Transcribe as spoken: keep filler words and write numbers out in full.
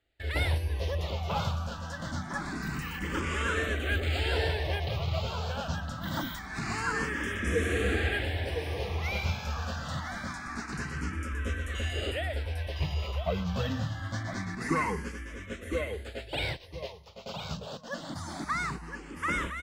Are you ready? Go! Go!